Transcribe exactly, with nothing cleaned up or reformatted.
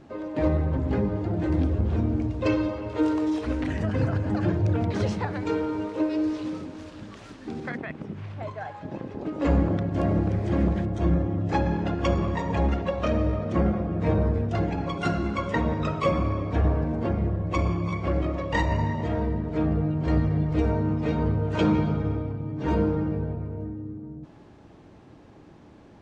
Perfect. Okay, good.